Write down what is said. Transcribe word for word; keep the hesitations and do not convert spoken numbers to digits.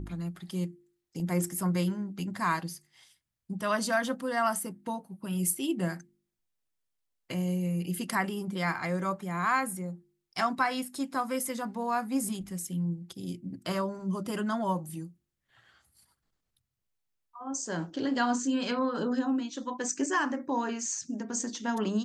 né? Porque tem países que são bem, bem caros. Então, a Geórgia, por ela ser pouco conhecida, é, e ficar ali entre a, a Europa e a Ásia, é um país que talvez seja boa a visita, assim, que é um roteiro não óbvio. Nossa, que legal, assim, eu, eu realmente vou pesquisar depois, depois se tiver o link.